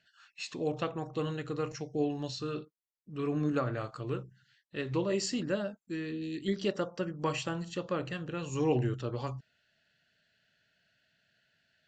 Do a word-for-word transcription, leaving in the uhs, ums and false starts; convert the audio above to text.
İşte ortak noktanın ne kadar çok olması durumuyla alakalı. E, dolayısıyla e, ilk etapta bir başlangıç yaparken biraz zor oluyor tabii.